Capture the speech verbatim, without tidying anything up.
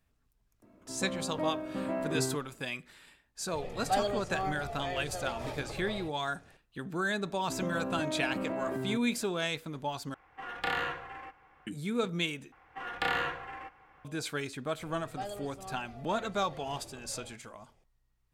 set yourself up for this sort of thing. So let's talk about that marathon lifestyle, because here you are, you're wearing the Boston Marathon jacket. We're a few weeks away from the Boston Marathon. You have made this race. You're about to run it for the fourth time. What about Boston is such a draw?